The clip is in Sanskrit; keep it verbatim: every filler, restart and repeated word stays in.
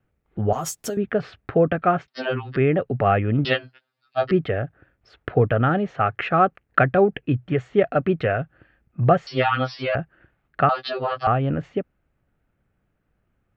वास्तविकस्फोटकास्त्ररूपेण उपायुञ्जन्, अपि च स्फोटनानि साक्षात् कटौट् इत्यस्य अपि च बस्यानस्य काचवातायनस्य